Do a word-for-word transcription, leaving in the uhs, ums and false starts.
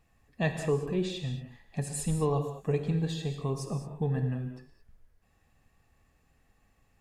Exaltation as a symbol of breaking the shackles of womanhood.